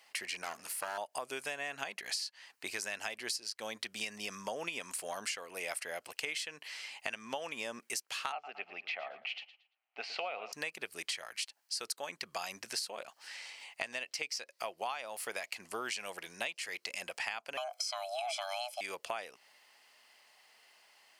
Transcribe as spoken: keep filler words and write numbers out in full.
nitrogen out in the fall other than anhydrous, because anhydrous is going to be in the ammonium form shortly after application, and ammonium is positively charged. The soil is negatively charged, so it's going to bind to the soil. And then it takes a, a while for that conversion over to nitrate to end up happening. So usually if you apply it